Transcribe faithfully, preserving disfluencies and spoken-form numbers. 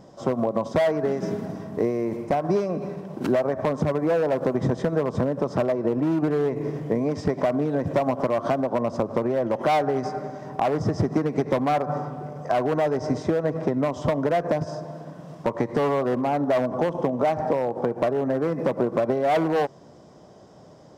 En Buenos Aires, eh, también la responsabilidad de la autorización de los eventos al aire libre. En ese camino estamos trabajando con las autoridades locales. A veces se tiene que tomar algunas decisiones que no son gratas, porque todo demanda un costo, un gasto. Preparé un evento, preparé algo.